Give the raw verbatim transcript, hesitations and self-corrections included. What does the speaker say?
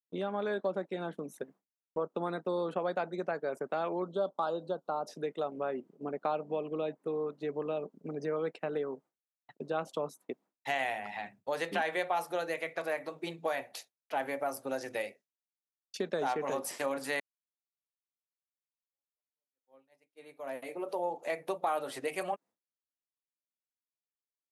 ইয়ামালের কথা কে না শুনছে? বর্তমানে তো সবাই তার দিকে তাকিয়ে আছে। তা ওর যা পায়ের যা টাচ দেখলাম ভাই, মানে কার্ভ বলগুলাই তো যে বোলার মানে যেভাবে খেলে ও জাস্ট অস্থির। হ্যাঁ হ্যাঁ, ও যে ট্রাইভে পাস গুলো দেয় একটা তো একদম পিন পয়েন্ট ট্রাইভে পাস গুলো যে দেয়, সেটাই সেটাই হচ্ছে ওর যে বল নিয়ে যে ক্যারি করা, এগুলো তো একদম পারদর্শী দেখে মনে